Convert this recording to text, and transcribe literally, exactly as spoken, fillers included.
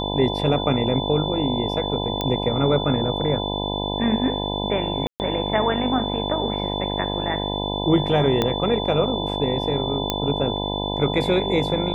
Le echa la panela en polvo y exacto, te, le queda una agua de panela fría. Uh-huh, delicioso. Se le echa buen limoncito, uy, espectacular. Uy, claro, y allá con el calor, uf, debe ser brutal. Creo que eso, eso en,